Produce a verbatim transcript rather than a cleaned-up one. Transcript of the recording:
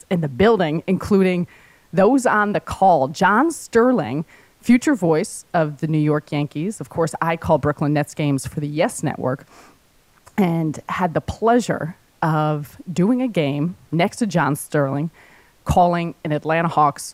in the building, including those on the call. John Sterling, future voice of the New York Yankees. Of course, I call Brooklyn Nets games for the Yes Network, and had the pleasure of doing a game next to John Sterling, calling an Atlanta Hawks